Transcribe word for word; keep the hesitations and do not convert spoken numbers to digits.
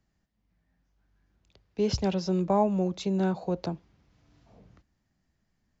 песня розенбаума утиная охота